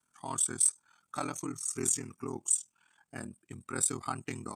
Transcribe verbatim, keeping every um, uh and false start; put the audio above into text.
horses, colorful Frisian cloaks, and impressive hunting dogs.